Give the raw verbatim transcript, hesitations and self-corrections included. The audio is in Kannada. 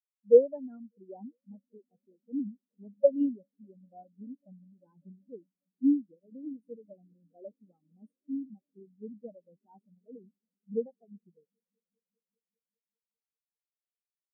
ದೇವನಾಂ ಪ್ರಿಯಾನ್ ಮತ್ತು ಅಶೋಕನು ಒಬ್ಬನೇ ವ್ಯಕ್ತಿ ಎಂಬ ಗುರುತನ್ನು ರಾಜನಿಗೆ ಈ ಎರಡೂ ಹೆಸರುಗಳನ್ನು ಬಳಸುವ ಮಸ್ಕಿ ಮತ್ತು ಗುರ್ಜರದ ಶಾಸನಗಳು ದೃಢಪಡಿಸಿವೆ.